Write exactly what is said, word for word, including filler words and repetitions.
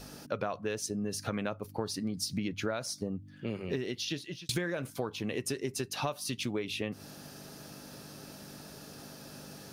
about this and this coming up. Of course, it needs to be addressed, and mm-hmm. it, it's just it's just very unfortunate. It's a it's a tough situation.